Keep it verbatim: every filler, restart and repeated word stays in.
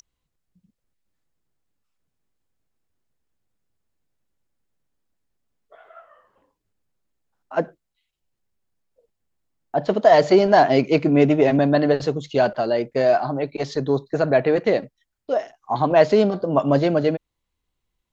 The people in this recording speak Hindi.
अ- अच्छा, पता है, ऐसे ही ना एक, एक मेरी भी मैं, मैंने वैसे कुछ किया था। लाइक हम एक ऐसे दोस्त के साथ बैठे हुए थे, तो हम ऐसे ही मतलब मजे मजे में